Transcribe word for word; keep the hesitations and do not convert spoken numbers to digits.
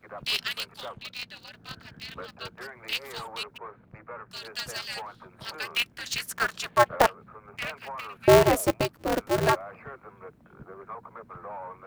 आणि क्वांटिटी दवरपा खातीर म्हाका प्रत्येक फावटी करता जाल्यार म्हाका ती तशीच करची पडटा. त्या खातीर हांवें रेसिपीक भरपूर